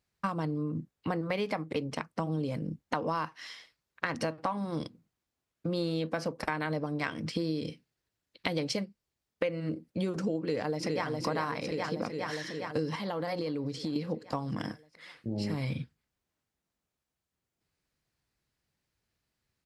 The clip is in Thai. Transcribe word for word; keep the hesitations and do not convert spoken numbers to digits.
ว่ามัน มันไม่ได้จำเป็นจะต้องเรียน แต่ว่าอาจจะต้องมีประสบการณ์อะไรบางอย่างที่ อา อย่างเช่น เป็นยูทูบ หรืออะไรสักอย่างก็ได้ ที่แบบ เออ ให้เราได้เรียนรู้วิธีที่ถูกต้องมา อืใช่ ม